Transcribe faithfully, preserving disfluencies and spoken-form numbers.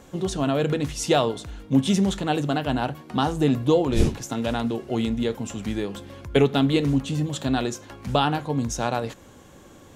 se van a ver beneficiados. Muchísimos canales van a ganar más del doble de lo que están ganando hoy en día con sus videos, pero también muchísimos canales van a comenzar a dejar